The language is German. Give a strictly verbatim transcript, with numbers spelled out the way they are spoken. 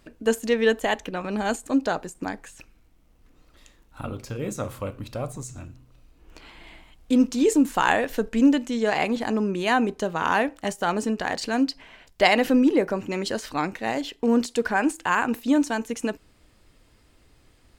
dass du dir wieder Zeit genommen hast und da bist, Max. Hallo Theresa, freut mich da zu sein. In diesem Fall verbindet dich ja eigentlich auch noch mehr mit der Wahl als damals in Deutschland. Deine Familie kommt nämlich aus Frankreich und du kannst auch am vierundzwanzigsten